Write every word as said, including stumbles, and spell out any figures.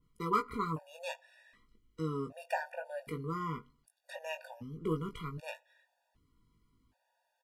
แต่ว่าคราวนี้เนี่ยเอ่อมีการประเมินกันว่าคะแนนของโดนัลด์ทรัมป์เนี่ย